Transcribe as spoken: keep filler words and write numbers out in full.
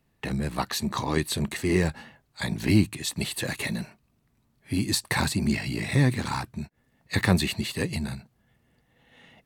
Stämme wachsen kreuz und quer, ein Weg ist nicht zu erkennen. Wie ist Kasimir hierher geraten? Er kann sich nicht erinnern.